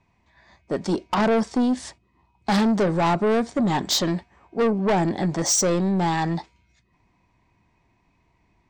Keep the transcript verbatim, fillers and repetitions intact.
that the auto thief and the robber of the mansion were one and the same man.